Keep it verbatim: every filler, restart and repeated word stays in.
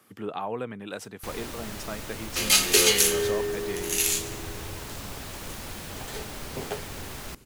er blevet Aula, men ellers er det forældreintra, ikke, der hele tiden øh, os op, at det